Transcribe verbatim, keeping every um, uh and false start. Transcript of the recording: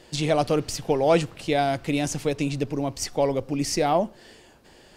De relatório psicológico, que a criança foi atendida por uma psicóloga policial.